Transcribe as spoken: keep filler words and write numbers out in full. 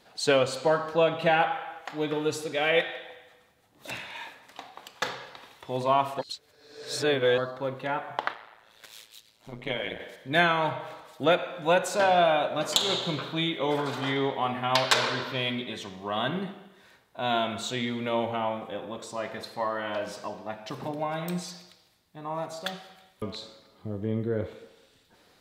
So a spark plug cap, wiggle this the guy, pulls off the spark plug cap. Okay, now let, let's, uh, let's do a complete overview on how everything is run. Um, so you know how it looks like as far as electrical lines and all that stuff. Harvey and Griff.